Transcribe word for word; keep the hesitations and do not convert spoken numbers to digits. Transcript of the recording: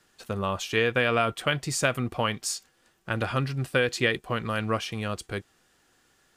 than last year. They allowed twenty-seven points and one hundred thirty-eight point nine rushing yards per game.